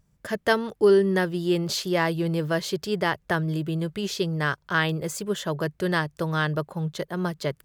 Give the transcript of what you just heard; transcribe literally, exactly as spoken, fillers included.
ꯈꯇꯝ ꯎꯜ ꯅꯕꯤꯌꯤꯟ ꯁꯤꯌꯥ ꯌꯨꯅꯤꯚꯔꯁꯤꯇꯤꯗ ꯇꯝꯂꯤꯕꯤ ꯅꯨꯄꯤꯁꯤꯡꯅ ꯑꯥꯏꯟ ꯑꯁꯤꯕꯨ ꯁꯧꯒꯠꯇꯨꯅ ꯇꯣꯉꯥꯟꯕ ꯈꯣꯡꯆꯠ ꯑꯃ ꯆꯠ